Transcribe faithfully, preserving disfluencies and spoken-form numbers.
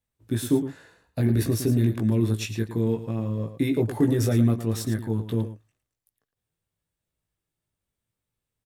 pisu a kde bychom se měli pomalu začít jako uh, i obchodně zajímat vlastně jako o to,